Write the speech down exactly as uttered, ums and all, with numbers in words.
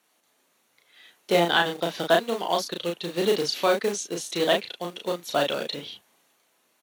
Der in einem Referendum ausgedrückte Wille des Volkes ist direkt und unzweideutig.